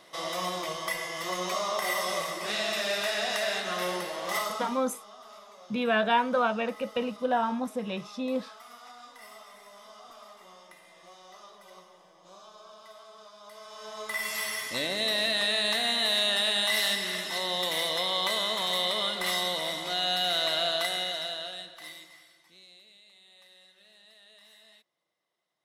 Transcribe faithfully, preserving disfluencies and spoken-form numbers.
Estamos divagando a ver qué película vamos a elegir.